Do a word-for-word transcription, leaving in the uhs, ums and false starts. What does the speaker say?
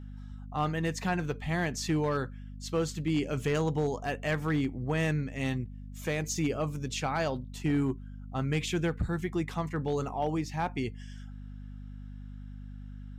Um, and it's kind of the parents who are supposed to be available at every whim and fancy of the child to um, make sure they're perfectly comfortable and always happy.